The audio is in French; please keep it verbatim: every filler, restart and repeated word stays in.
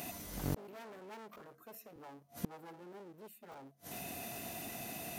Il est le même que le précédent, dans un domaine différent.